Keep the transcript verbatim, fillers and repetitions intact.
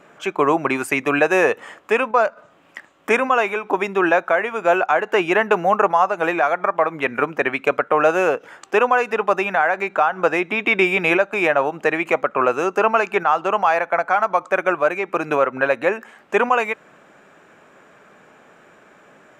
குழு முடிவு செய்துள்ளது. திரும்ப திருமலையில் குவிந்துள்ள கழிவுகள் அடுத்த இரண்டு மூன்று மாதங்களில் அகற்றப்படும் என்றும் தெரிவிக்கப்பட்டுள்ளது. திருமலை திருப்பதியின் அழகை காண்பதே டிடிடியின் இலக்கு எனவும் தெரிவிக்கப்பட்டுள்ளது. திருமலைக்கு நாள்தோறும் ஆயிரக்கணக்கான பக்தர்கள் வருகை புரிந்து வரும் நிலையில் திருமலையில்